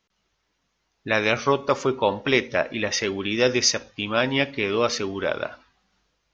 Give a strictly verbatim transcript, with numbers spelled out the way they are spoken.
La derrota fue completa y la seguridad de Septimania quedó asegurada.